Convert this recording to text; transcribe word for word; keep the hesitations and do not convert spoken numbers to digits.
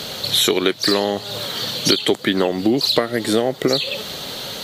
sur les plans de topinambour par exemple.